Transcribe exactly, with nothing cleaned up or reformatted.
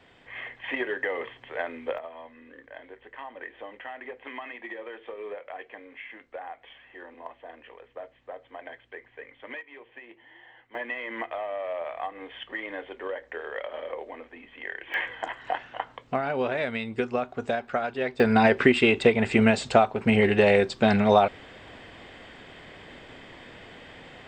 theater ghosts, and um, and it's a comedy. So I'm trying to get some money together so that I can shoot that here in Los Angeles. That's that's my next big thing. So maybe you'll see my name uh, on the screen as a director uh, one of these years. All right. Well, hey, I mean, good luck with that project, and I appreciate you taking a few minutes to talk with me here today. It's been a lot of